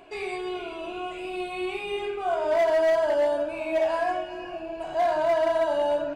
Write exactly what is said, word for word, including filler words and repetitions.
بالإيمان